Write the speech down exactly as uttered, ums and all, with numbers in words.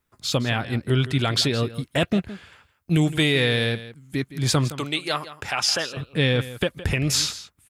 som er en øl, de lancerede i atten, nu vil, øh, vil ligesom donere per salg øh, fem pence